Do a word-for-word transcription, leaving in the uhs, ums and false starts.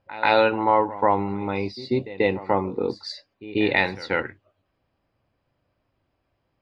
"I learn more from my seat than from books," he answered.